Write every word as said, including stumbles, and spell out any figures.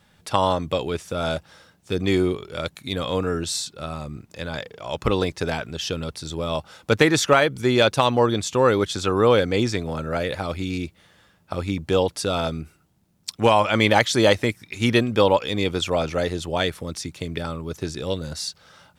Tom, but with uh, the new uh, you know owners, um, and I, I'll put a link to that in the show notes as well. But they described the uh, Tom Morgan story, which is a really amazing one, right? How he how he built. Um, well, I mean, actually, I think he didn't build any of his rods, right? His wife, once he came down with his illness.